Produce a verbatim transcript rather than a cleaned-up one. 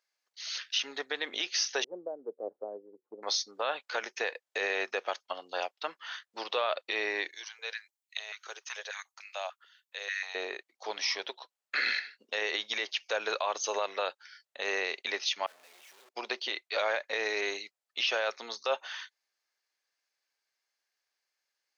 Şimdi benim ilk stajım ben de personelcilik firmasında kalite e, departmanında yaptım. Burada e, ürünlerin e, kaliteleri hakkında e, konuşuyorduk. e, ilgili ekiplerle, arızalarla e, iletişim haline geçiyorduk. Buradaki e, iş hayatımızda